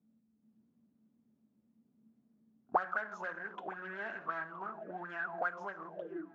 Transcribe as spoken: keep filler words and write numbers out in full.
А как зовут? У меня Иван, у меня как зовут?